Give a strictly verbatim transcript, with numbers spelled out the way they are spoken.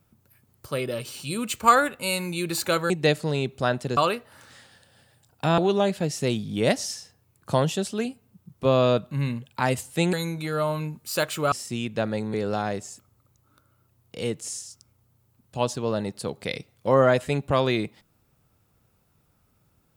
played a huge part in you discovering? It definitely planted a... I would like if I say yes, consciously, but mm-hmm. I think... your own sexuality... See, that made me realize it's possible and it's okay. Or I think probably...